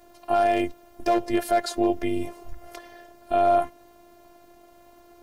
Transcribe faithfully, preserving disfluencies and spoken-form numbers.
I doubt the effects will be uh,